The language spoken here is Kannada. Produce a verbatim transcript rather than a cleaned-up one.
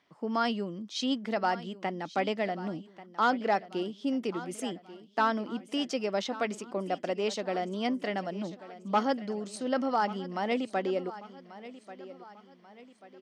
ಹುಮಾಯೂನ್ ಶೀಘ್ರವಾಗಿ ತನ್ನ ಪಡೆಗಳನ್ನು ಆಗ್ರಾಕ್ಕೆ ಹಿಂತಿರುಗಿಸಿ ತಾನು ಇತ್ತೀಚೆಗೆ ವಶಪಡಿಸಿಕೊಂಡ ಪ್ರದೇಶಗಳ ನಿಯಂತ್ರಣವನ್ನು ಬಹದ್ದೂರ್ ಸುಲಭವಾಗಿ ಮರಳಿ ಪಡೆಯಲು